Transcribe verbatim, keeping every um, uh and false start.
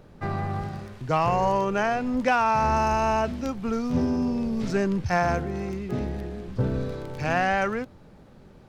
Gone and got the blues in Paris, Paris.